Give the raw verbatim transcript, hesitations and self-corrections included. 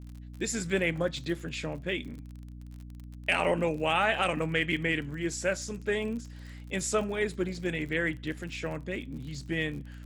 This has been a much different Sean Payton. I don't know why. I don't know. Maybe it made him reassess some things in some ways, but he's been a very different Sean Payton. He's been